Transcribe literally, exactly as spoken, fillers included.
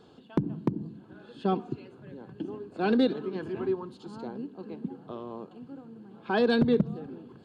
Sham. Yeah. Ranbir. I think everybody wants to stand. Okay. Uh, Hi Ranbir.